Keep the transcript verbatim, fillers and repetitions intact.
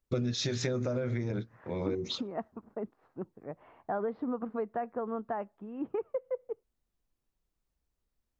para nascer sem eu estar a ver. Ou- Yeah, vai de surra. Ela deixa-me aproveitar que ele não está aqui.